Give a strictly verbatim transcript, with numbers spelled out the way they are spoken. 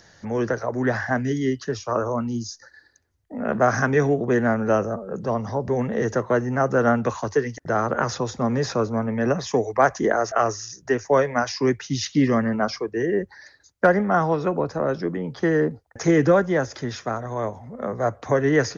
مورد قبول همه کشورها نیست و همه حقوق بین‌الملل‌ها به اون اعتقادی ندارن، به خاطر اینکه در اساسنامه سازمان ملل صحبتی از از دفاع مشروع پیشگیرانه نشده. در این مواضع با توجه به اینکه تعدادی از کشورها و پاره‌ای از